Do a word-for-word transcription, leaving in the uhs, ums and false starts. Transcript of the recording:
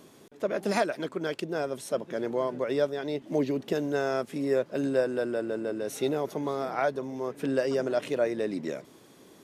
بطبيعة الحال احنا كنا اكدنا هذا في السابق، يعني بوعياض يعني موجود كان في سيناء ثم عاد في الايام الاخيره الى ليبيا.